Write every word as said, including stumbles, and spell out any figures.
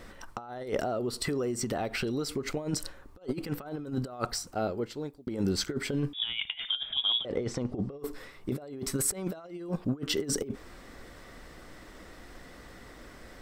I uh, was too lazy to actually list which ones, but you can find them in the docs, uh, which link will be in the description. And async will both evaluate to the same value, which is a